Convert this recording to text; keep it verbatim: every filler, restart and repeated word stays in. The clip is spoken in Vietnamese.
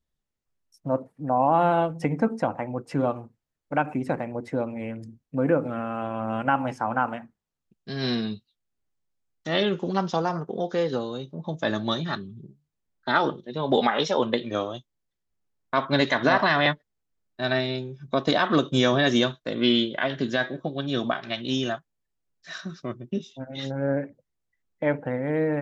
nó nó chính thức trở thành một trường, nó đăng ký trở thành một trường thì mới được uh, năm hay sáu năm ấy. Ừ. Thế cũng năm sáu năm là cũng ok rồi, cũng không phải là mới hẳn, khá ổn. Thế nhưng mà bộ máy sẽ ổn định rồi. Học cái này cảm giác nào em? Cái này có thấy áp lực nhiều hay là gì không? Tại vì anh thực ra cũng không có nhiều bạn ngành y lắm. Ờ, em thấy